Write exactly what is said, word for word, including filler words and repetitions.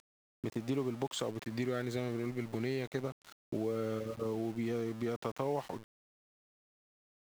بتديله بالبوكس او بتديله يعني زي ما بنقول بالبنيه كده وبيتطوح